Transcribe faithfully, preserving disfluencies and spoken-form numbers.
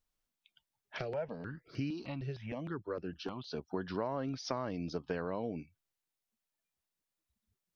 However, he and his younger brother Joseph were drawing signs of their own.